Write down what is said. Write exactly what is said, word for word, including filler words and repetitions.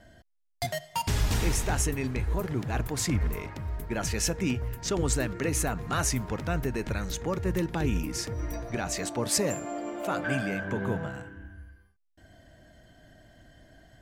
Estás en el mejor lugar posible. Gracias a ti, somos la empresa más importante de transporte del país. Gracias por ser Familia Impocoma.